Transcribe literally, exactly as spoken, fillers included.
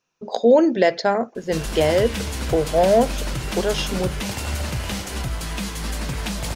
Kronblätter sind gelb, orange oder schmutzig.